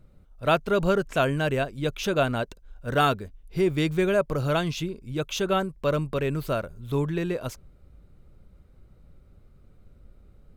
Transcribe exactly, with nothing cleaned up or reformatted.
रात्रभर चालणाऱ्या यक्षगानात राग हे वेगवेगळ्या प्रहरांशी यक्षगान परंपरेनुसार जोडलेले असतात.